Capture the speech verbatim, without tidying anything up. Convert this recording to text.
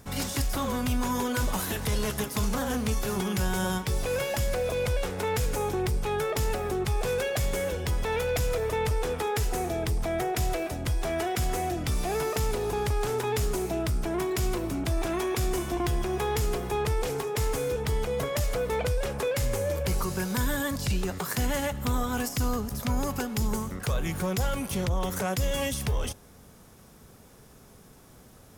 پیش تو میمونم آخه قلق تو من میدونم به من چیه آخه آرزوت مو به مو کاری کنم که آخرش باشه